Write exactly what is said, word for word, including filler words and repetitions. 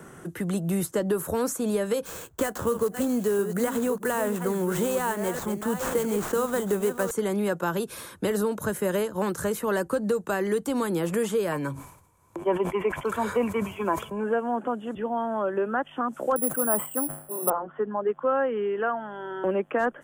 Le public du Stade de France, il y avait quatre copines de Blériot-Plage, dont Jeanne. Elles sont toutes saines et sauves. Elles devaient passer la nuit à Paris, mais elles ont préféré rentrer sur la Côte d'Opale. Le témoignage de Jeanne. Il y avait des explosions dès le début du match. Nous avons entendu durant le match hein, trois détonations. Bah, on s'est demandé quoi et là on, on est quatre.